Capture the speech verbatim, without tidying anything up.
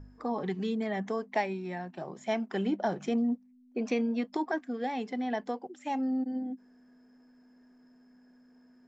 cơ hội được đi nên là tôi cày uh, kiểu xem clip ở trên trên trên YouTube các thứ này, cho nên là tôi cũng xem